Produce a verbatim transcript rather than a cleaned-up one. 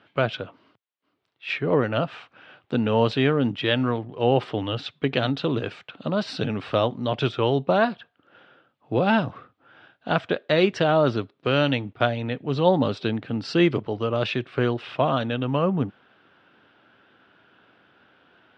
Better. Sure enough, the nausea and general awfulness began to lift, and I soon felt not at all bad. Wow! After eight hours of burning pain, it was almost inconceivable that I should feel fine in a moment.